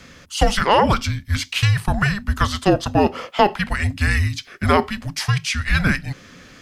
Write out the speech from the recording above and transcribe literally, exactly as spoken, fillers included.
Sociology is key for me because it talks about how people engage and how people treat you in it.